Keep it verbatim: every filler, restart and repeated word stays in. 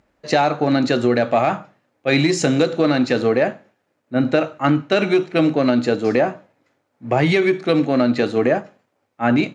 चार कोनांच्या जोड्या पहा. पहिली संगत कोनांच्या जोड्या, नंतर आंतर व्युत्क्रम कोनांच्या जोड्या, बाह्य व्युत्क्रम कोनांच्या जोड्या आणि